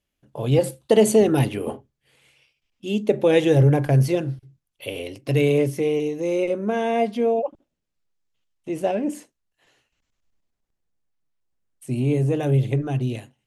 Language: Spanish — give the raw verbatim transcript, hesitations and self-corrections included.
Hoy es trece de mayo y te puede ayudar una canción. El trece de mayo, ¿sí sabes? Sí, es de la Virgen María.